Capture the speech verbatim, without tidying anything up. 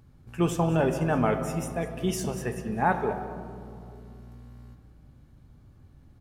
Incluso una vecina marxista quiso asesinarla.